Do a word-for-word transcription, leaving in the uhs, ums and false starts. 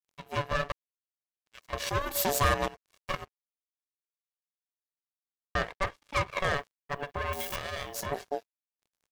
zusammen.